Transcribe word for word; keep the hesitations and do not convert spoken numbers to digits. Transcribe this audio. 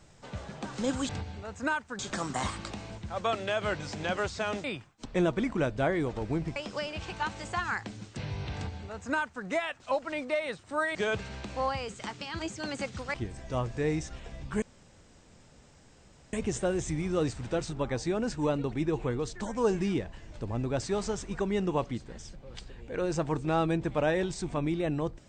Maybe we... That's not for... to come back. How about never? Does never sound... En la película Diary of a Wimpy... Great way to kick off the summer. Let's not forget, opening day is free. Good. Boys, a family swim is a great... Dog Days. Greg está decidido a disfrutar sus vacaciones jugando videojuegos todo el día, tomando gaseosas y comiendo papitas. Pero desafortunadamente para él, su familia no